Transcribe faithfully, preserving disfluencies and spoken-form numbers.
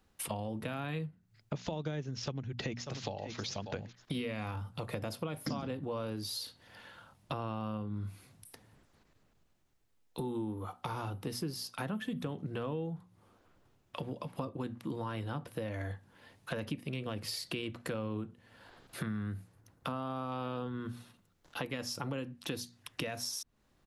fall guy. A fall guy is in someone who takes someone the fall takes for something. Fall. Yeah. Okay, that's what I thought it was. Um. Ooh. Ah. Uh, this is. I actually don't know what would line up there. Because I keep thinking like scapegoat. Hmm. Um. I guess I'm gonna just guess